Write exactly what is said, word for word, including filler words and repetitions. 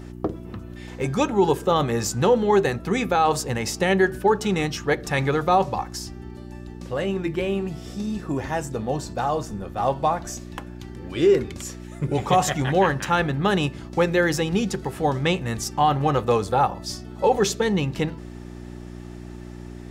A good rule of thumb is no more than three valves in a standard fourteen inch rectangular valve box. Playing the game, he who has the most valves in the valve box wins. Will cost you more in time and money when there is a need to perform maintenance on one of those valves. Overspending can